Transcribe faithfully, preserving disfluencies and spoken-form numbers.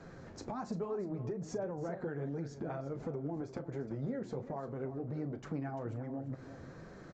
It's a possibility we did set a record, at least uh, for the warmest temperature of the year so far, but it will be in between hours. We won't